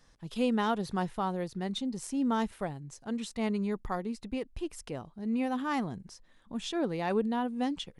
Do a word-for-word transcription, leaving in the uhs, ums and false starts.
I came out, as my father has mentioned, to see my friends, understanding your parties to be at Peekskill and near the Highlands, or surely I would not have ventured.